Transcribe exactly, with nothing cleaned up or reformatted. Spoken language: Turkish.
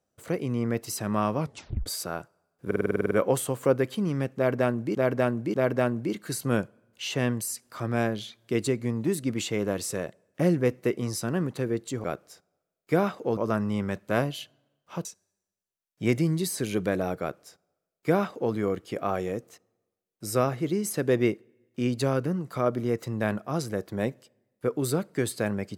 sofra-i nimeti semavatsa ve, ve o sofradaki nimetlerden birlerden birlerden bir kısmı şems, kamer, gece gündüz gibi şeylerse elbette insana müteveccih gat. Gah olan nimetler hat. Yedinci sırrı belagat. Gah oluyor ki ayet, zahiri sebebi icadın kabiliyetinden azletmek ve uzak göstermek